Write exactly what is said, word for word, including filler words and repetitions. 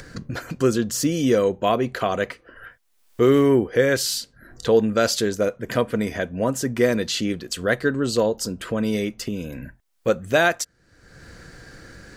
Blizzard C E O Bobby Kotick, boo, hiss, told investors that the company had once again achieved its record results in twenty eighteen. But that